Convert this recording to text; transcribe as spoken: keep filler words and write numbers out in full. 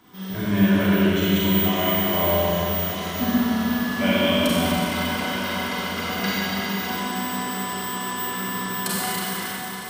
And then I do a G twenty-nine follow. That level now.